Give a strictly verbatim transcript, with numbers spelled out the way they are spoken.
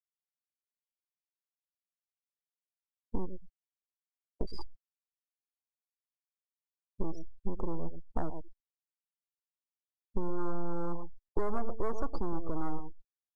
Essa química, né?